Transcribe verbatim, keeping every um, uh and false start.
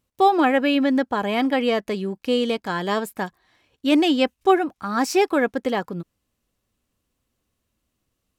എപ്പോ മഴ പെയ്യുമെന്ന് പറയാൻ കഴിയാത്ത യു.കെ.യിലെ കാലാവസ്ഥ എന്നെ എപ്പോഴും ആശയക്കുഴപ്പത്തിലാക്കുന്നു.